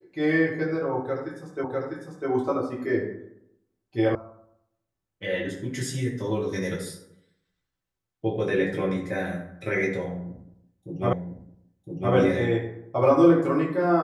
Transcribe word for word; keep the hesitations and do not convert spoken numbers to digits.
¿Qué género o qué artistas te, qué artistas te gustan así que, que Eh, yo escucho sí de todos los géneros, poco de electrónica, reggaetón, a, como, como a ver, bien. eh, hablando de electrónica,